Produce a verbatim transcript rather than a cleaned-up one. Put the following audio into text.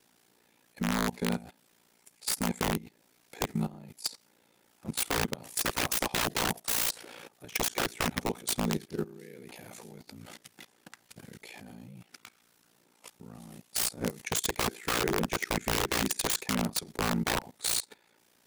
Imaga, Snivy, Pignight, and Throwbath. So that's the whole box. Let's just go through and have a look at some of these, be really careful with them. Okay, right, so just to go through and just review, these just came out of one box.